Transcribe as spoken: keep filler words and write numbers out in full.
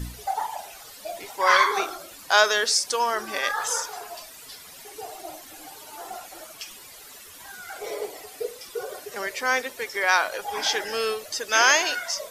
before the other storm hits. And we're trying to figure out if we should move tonight